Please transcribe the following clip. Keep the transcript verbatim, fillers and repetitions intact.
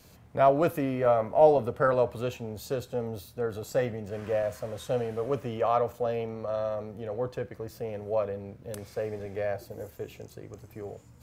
Now with the um, all of the parallel positioning systems, there's a savings in gas, I'm assuming, but with the auto flame, um, you know, we're typically seeing what in, in savings in gas and efficiency with the fuel?